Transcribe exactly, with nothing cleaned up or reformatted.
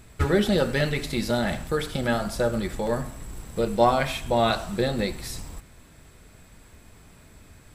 Originally a Bendix design, first came out in seventy-four, but Bosch bought Bendix